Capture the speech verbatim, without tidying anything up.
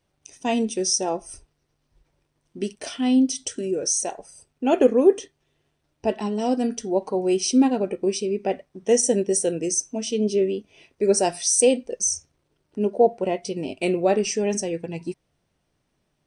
Find yourself. Be kind to yourself. Not rude, but allow them to walk away. But this and this and this. Because I've said this. And what assurance are you going to give?